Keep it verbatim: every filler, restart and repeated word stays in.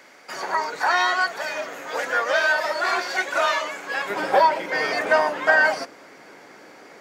When the revolution comes, there won't be no mass.